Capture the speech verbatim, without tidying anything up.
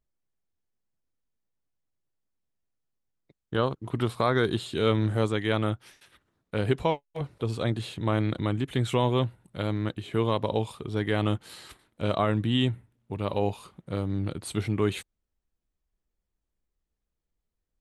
Ja, gute Frage. Ich ähm, höre sehr gerne äh, Hip-Hop. Das ist eigentlich mein, mein Lieblingsgenre. Ähm, ich höre aber auch sehr gerne äh, R und B oder auch ähm, zwischendurch